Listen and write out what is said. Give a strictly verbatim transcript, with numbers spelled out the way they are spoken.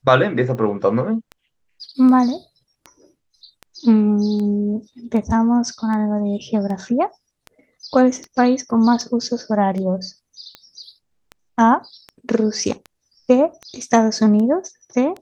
Vale, empieza preguntándome. Vale. Mm, empezamos con algo de geografía. ¿Cuál es el país con más usos horarios? A, Rusia. B, Estados Unidos. C,